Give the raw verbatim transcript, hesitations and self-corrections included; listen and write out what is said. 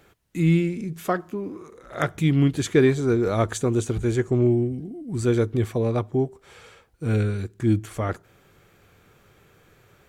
E, de facto, há aqui muitas carências. Há a questão da estratégia, como o Zé já tinha falado há pouco, uh, que, de facto,